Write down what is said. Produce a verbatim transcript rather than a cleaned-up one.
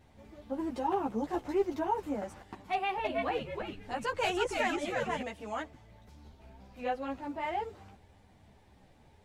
Look at the dog. Look how pretty the dog is. Hey, hey, hey, hey wait, wait. That's okay. That's He's okay. friendly. You can pet him if you want. You guys want to come pet him?